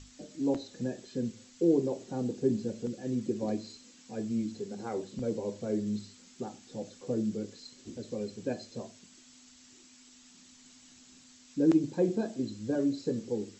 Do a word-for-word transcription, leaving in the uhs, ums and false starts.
lost connection or not found the printer from any device I've used in the house, mobile phones, laptops, Chromebooks, as well as the desktop. Loading paper is very simple.